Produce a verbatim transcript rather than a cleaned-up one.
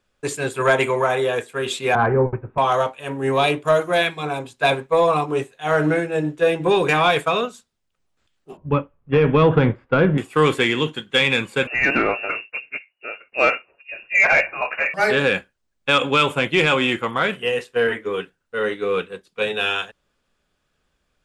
Listeners to Radical Radio three C R, you're with the Fire Up Emery Way program. My name's David Ball, and I'm with Aaron Moon and Dean Bullock. How are you, fellas? Well, yeah, well, thanks, Dave. You threw us there. You looked at Dean and said, what? Yeah. Yeah. Well, thank you. How are you, comrade? Yes, very good. Very good. It's been uh,